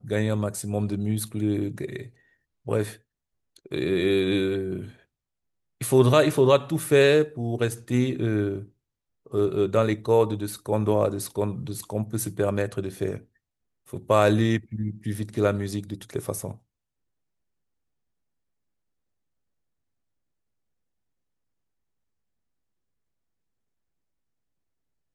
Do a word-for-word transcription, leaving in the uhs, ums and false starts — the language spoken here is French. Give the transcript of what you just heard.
gagner un maximum de muscles. ga- Bref, Euh, il faudra, il faudra tout faire pour rester euh, euh, euh, dans les cordes de ce qu'on doit, de ce qu'on, de ce qu'on peut se permettre de faire. Faut pas aller plus, plus vite que la musique de toutes les façons.